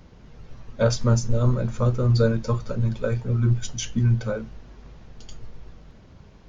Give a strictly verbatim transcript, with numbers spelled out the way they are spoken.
Erstmals nahmen ein Vater und seine Tochter an den gleichen Olympischen Spielen teil.